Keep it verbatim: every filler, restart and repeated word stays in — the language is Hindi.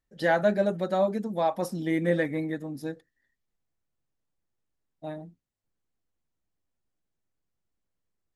ज्यादा गलत बताओगे तो वापस लेने लगेंगे तुमसे। हाँ।